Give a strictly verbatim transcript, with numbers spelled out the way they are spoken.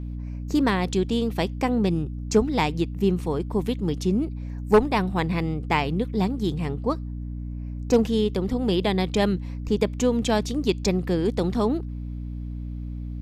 Khi mà Triều Tiên phải căng mình chống lại dịch viêm phổi covid mười chín, vốn đang hoành hành tại nước láng giềng Hàn Quốc. Trong khi Tổng thống Mỹ Donald Trump thì tập trung cho chiến dịch tranh cử Tổng thống.